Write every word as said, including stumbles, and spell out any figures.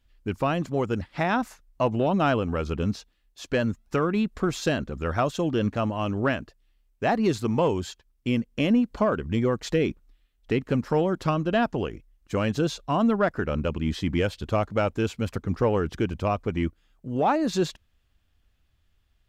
that finds more than half of Long Island residents spend thirty percent of their household income on rent. That is the most in any part of New York State. State Comptroller Tom DiNapoli joins us on the record on W C B S to talk about this. Mister Comptroller, it's good to talk with you. Why is this